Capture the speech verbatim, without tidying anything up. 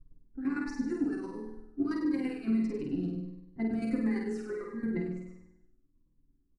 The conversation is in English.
Perhaps you will one day imitate me and make amends for your rudeness.